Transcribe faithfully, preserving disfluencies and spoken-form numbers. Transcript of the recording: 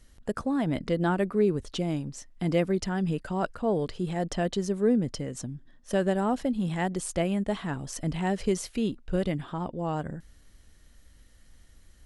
The climate did not agree with James, and every time he caught cold he had touches of rheumatism, so that often he had to stay in the house and have his feet put in hot water.